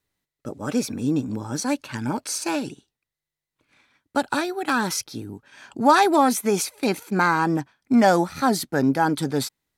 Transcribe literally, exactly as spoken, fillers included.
but what his meaning was I cannot say. But I would ask you, why was this fifth man no husband unto the